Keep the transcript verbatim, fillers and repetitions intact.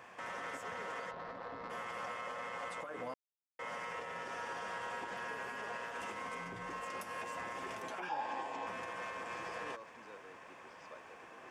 It's quite long.